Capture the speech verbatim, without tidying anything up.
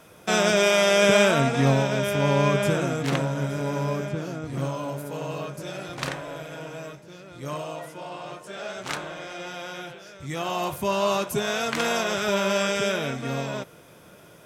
Ya Fatıma